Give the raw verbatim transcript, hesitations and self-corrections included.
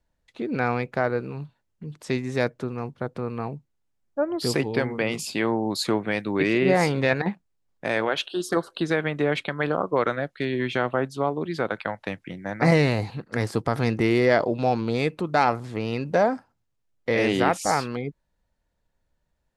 Acho que não, hein, cara. Não, não sei dizer a tu não, pra tu não. Eu não Eu sei também vou. se eu, se eu vendo Tem que ver esse. ainda, né? É, eu acho que se eu quiser vender, acho que é melhor agora, né? Porque já vai desvalorizar daqui a um tempinho, né? Não? É, é só pra vender é, o momento da venda é É esse. exatamente